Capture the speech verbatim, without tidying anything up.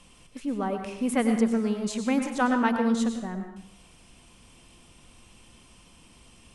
If you like, he said indifferently, and she ran to John and Michael and shook them.